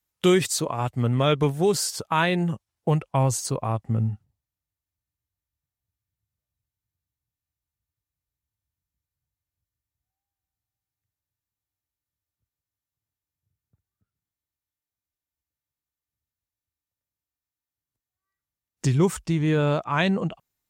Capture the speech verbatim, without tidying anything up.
durchzuatmen, mal bewusst ein- und auszuatmen. Die Luft, die wir ein- und